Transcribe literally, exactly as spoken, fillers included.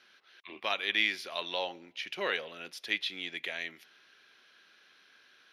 Mm. But it is a long tutorial, and it's teaching you the game